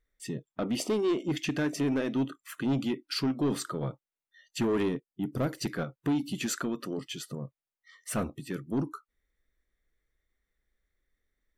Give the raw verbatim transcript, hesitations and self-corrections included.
Объяснение их читатели найдут в книге Шульговского «Теория и практика поэтического творчества». Санкт-Петербург.